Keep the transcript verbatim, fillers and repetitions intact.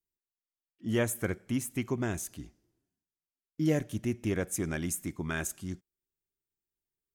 Gli astrattisti comaschi. Gli architetti razionalisti comaschi